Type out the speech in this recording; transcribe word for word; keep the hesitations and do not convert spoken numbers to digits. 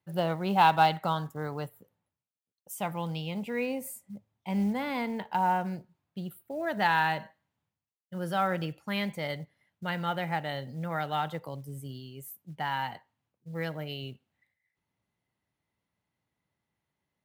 the rehab I'd gone through with several knee injuries. And then um, before that, it was already planted. My mother had a neurological disease that really